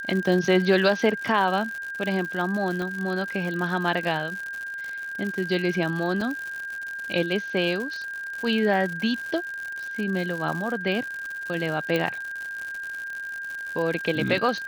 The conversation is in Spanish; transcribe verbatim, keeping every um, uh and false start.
Entonces yo lo acercaba, por ejemplo, a Mono, Mono que es el más amargado. Entonces yo le decía, Mono, él es Zeus, cuidadito si me lo va a morder o le va a pegar. Porque le pegó